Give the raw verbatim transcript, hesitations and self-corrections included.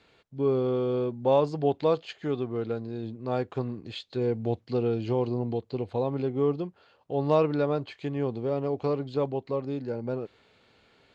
Bu bazı botlar çıkıyordu böyle, hani Nike'ın işte botları, Jordan'ın botları falan bile gördüm. Onlar bile hemen tükeniyordu ve hani o kadar güzel botlar değil yani. Ben